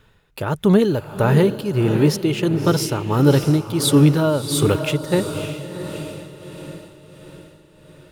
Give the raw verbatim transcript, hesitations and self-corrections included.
क्या तुम्हें लगता है कि रेलवे स्टेशन पर सामान रखने की सुविधा सुरक्षित है?